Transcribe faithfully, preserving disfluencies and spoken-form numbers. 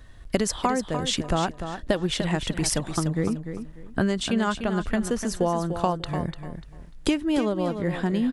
It is hard, though, she thought, that we should have to be so hungry. And then she knocked on the princess's wall and called to her. "Give me a little of your honey.